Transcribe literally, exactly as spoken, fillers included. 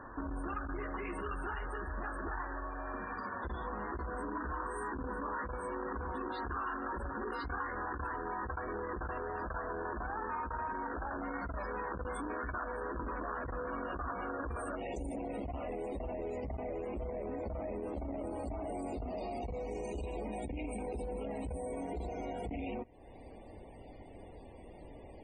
Sag mir, wieso seid es perfekt? Du machst du weit, du strahlst, du steigst. Du machst du weit.